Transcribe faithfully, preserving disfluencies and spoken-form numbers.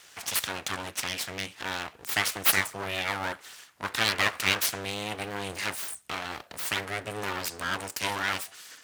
just kind of totally changed for me. Uh, freshman, sophomore year were, were kind of dark times for me. I didn't really have uh, a friend group, even though I was involved with K-Life.